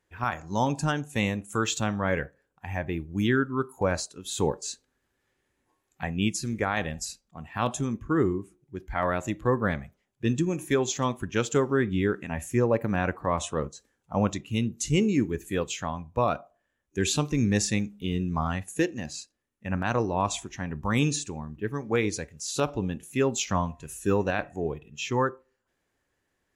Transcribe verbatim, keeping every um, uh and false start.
Hi, longtime fan, first-time writer. I have a weird request of sorts. I need some guidance on how to improve with Power Athlete programming. Been doing Fieldstrong for just over a year, and I feel like I'm at a crossroads. I want to continue with Fieldstrong, but there's something missing in my fitness, and I'm at a loss for trying to brainstorm different ways I can supplement Fieldstrong to fill that void. In short,